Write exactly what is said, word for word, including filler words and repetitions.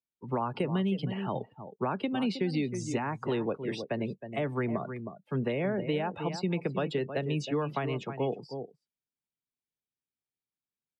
Rocket Money can help. Rocket Money shows you exactly what you're spending every month. From there, the app helps you make a budget that meets your financial goals.